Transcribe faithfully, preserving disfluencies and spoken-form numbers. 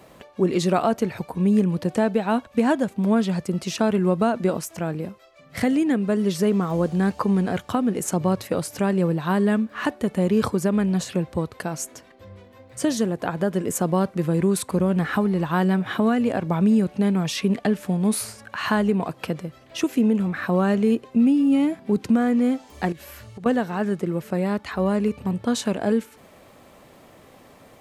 والإجراءات الحكومية المتتابعة بهدف مواجهة انتشار الوباء بأستراليا. خلينا نبلش زي ما عودناكم من أرقام الإصابات في أستراليا والعالم حتى تاريخ وزمن نشر البودكاست. سجلت أعداد الإصابات بفيروس كورونا حول العالم حوالي أربعمية واثنين وعشرين ألف ونص حالة مؤكدة، شو في منهم حوالي مية وثمانية ألف، وبلغ عدد الوفيات حوالي ثمانية عشر ألف